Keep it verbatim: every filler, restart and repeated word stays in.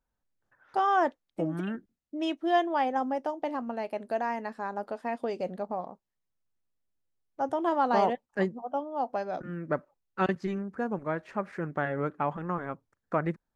ก็จผมริงๆมีเพื่อนไว้เราไม่ต้องไปทำอะไรกันก็ได้นะคะเราก็แค่คุยกันก็พอเราต้องทำอะไรก็ด้วยเหรไออเราต้องออกไปแบบอืมแบบเอาจริงเพื่อนผมก็ชอบชวนไปเวิร์กเอาท์ข้างนอกครับก่อนที่